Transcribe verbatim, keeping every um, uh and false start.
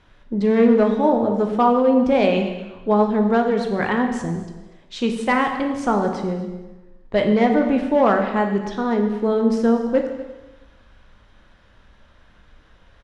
During the whole of the following day, while her brothers were absent, she sat in solitude, but never before had the time flown so quickly.